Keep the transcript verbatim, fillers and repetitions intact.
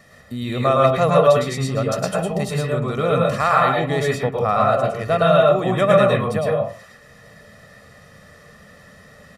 이 음악을 힙합을 즐기신 연차가 조금 되시는 분들은 다 알고 계실 법한 아주 대단하고 유명한 애들이죠.